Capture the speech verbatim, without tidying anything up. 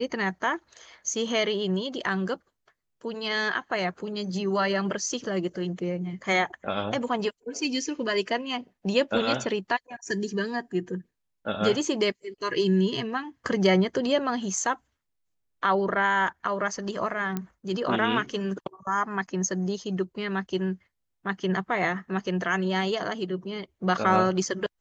Jadi ternyata si Harry ini dianggap punya apa ya, punya jiwa yang bersih lah gitu intinya. Kayak uh-uh. eh bukan jiwa bersih, justru kebalikannya. Dia punya uh-uh. cerita yang sedih banget gitu. Uh-uh. Jadi si Dementor ini emang kerjanya tuh dia menghisap aura aura sedih orang. Jadi orang hmm. makin kelam, makin sedih hidupnya, makin makin apa ya, makin teraniaya lah hidupnya, bakal uh-huh. disedot